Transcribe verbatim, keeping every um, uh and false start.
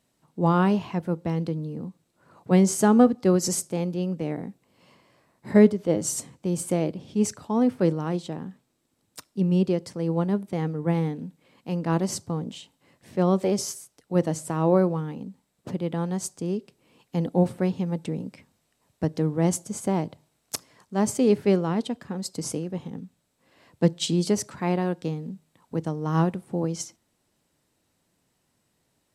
Why have I abandoned you?" When some of those standing there heard this, they said, "He's calling for Elijah." Immediately one of them ran and got a sponge, filled it with a sour wine, put it on a stick, and offered him a drink. But the rest said, "Let's see if Elijah comes to save him." But Jesus cried out again with a loud voice,